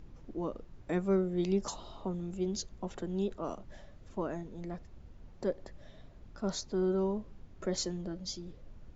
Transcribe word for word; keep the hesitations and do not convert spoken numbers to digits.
were ever really convinced of the need uh, for an elected custodial presidency.